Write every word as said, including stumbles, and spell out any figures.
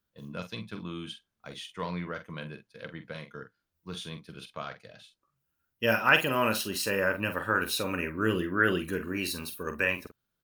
and nothing to lose. I strongly recommend it to every banker listening to this podcast. Yeah, I can honestly say I've never heard of so many really, really good reasons for a bank to